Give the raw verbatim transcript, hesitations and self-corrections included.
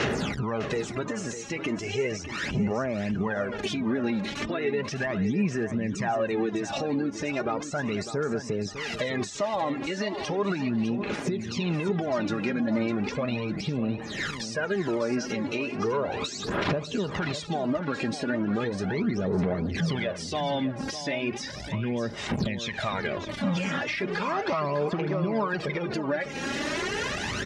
wrote this, but this is sticking to his brand where he really played into that Jesus mentality with this whole new thing about Sunday services. And Psalm isn't totally unique. fifteen newborns were given the name in twenty eighteen, seven boys and eight girls. That's still a pretty small number considering the millions of babies that were born. So we got Psalm, Saint, North, and Chicago. Yeah, Chicago. So we go north, we go direct